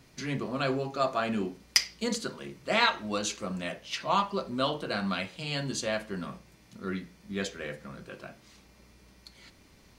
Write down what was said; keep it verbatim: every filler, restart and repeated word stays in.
dream, but when I woke up, I knew instantly that was from that chocolate melted on my hand this afternoon, or yesterday afternoon at that time.